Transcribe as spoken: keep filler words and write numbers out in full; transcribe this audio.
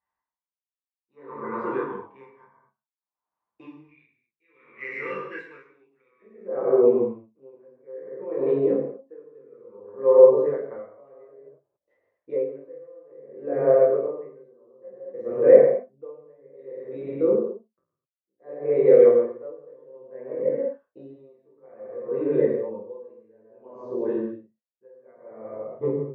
y el hombre la subió como quiera. Y, y bueno, eso después hubo un plot twist, o sea, un, un scare con el niño, se, se logró, logró pues sacar varias. Y hay una escena donde la protagonista es una mujer, es Andrea, donde el espíritu al que ella había molestado se monta en ella y su cara es horrible, es como podrida, como azul, desgarrada.